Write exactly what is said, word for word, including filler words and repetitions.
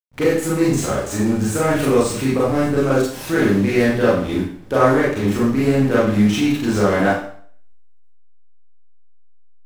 Get some insights in the design philosophy behind the most thrilling B M W, directly from B M W Chief Designer